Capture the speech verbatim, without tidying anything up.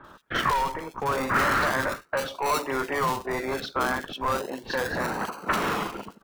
Floating point and escort duty of various kinds were incessant.